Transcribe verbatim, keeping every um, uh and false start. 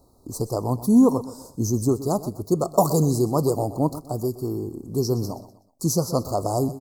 cette aventure, et je dis au théâtre, écoutez, bah, organisez-moi des rencontres avec euh, des jeunes gens qui cherchent un travail